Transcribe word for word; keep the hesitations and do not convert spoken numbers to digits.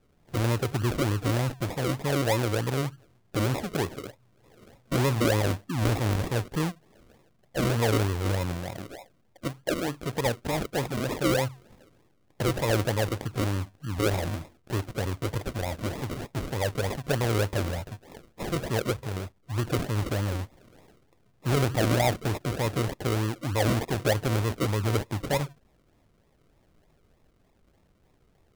Tenemos este tipo de temas que son como van a ver en el supuesto. Y los días no son exactos, hay una hora de la mañana. Y todo esto para atrás, pues de la ciudad, para el canal que tiene vean, que es para el que se puede hacer, que es para el que se puede hacer, que es para el que de que se entiende. Y de calidad, pues que pasa es que vamos a parte de este medio de explicar.